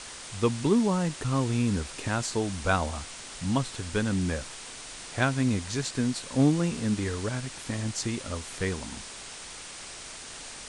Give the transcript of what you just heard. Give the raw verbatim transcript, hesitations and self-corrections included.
The blue-eyed Colleen of Castle Bala must have been a myth, having existence only in the erratic fancy of Phelim.